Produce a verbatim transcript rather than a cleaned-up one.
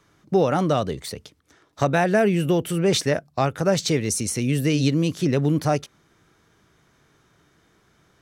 Bu oran daha da yüksek. Haberler yüzde otuz beş ile arkadaş çevresi ise yüzde yirmi iki ile bunu takip